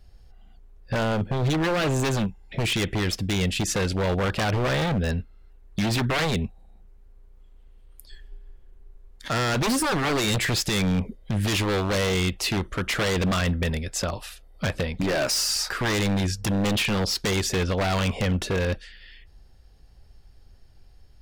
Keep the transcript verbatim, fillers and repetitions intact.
Um, who he realizes isn't who she appears to be, and she says, well, work out who I am then. Use your brain. Uh, this is a really interesting visual way to portray the mind bending itself, I think. Yes. Creating these dimensional spaces, allowing him to